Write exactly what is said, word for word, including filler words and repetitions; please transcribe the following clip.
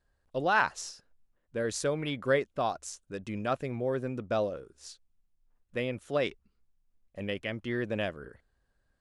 Alas, there are so many great thoughts that do nothing more than the bellows. They inflate and make emptier than ever.